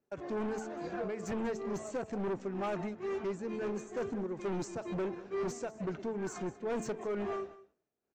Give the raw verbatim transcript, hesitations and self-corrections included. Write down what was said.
تونس ما يلزمناش نستثمروا في الماضي، يلزمنا نستثمروا في المستقبل، مستقبل تونس للتوانسه الكل.